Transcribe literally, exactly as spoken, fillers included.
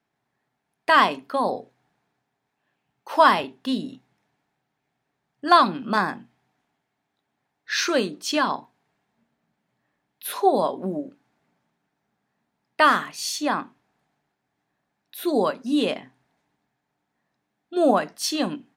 代购、快递、浪漫、睡觉、错误、大象、作业、墨镜。